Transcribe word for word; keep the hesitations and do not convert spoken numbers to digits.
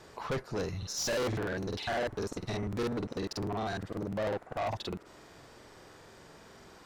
Quickly, Xavier and the characters came vividly to mind from the well-crafted